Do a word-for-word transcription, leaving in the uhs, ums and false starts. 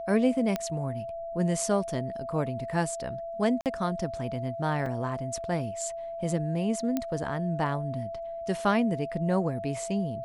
Early the next morning, when the Sultan, according to custom, went to contemplate and admire Aladdin's place, his amazement was unbounded to find that it could nowhere be seen.